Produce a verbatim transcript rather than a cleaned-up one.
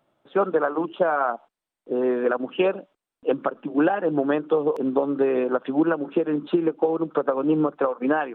de la lucha eh, de la mujer, en particular en momentos en donde la figura de la mujer en Chile cobra un protagonismo extraordinario.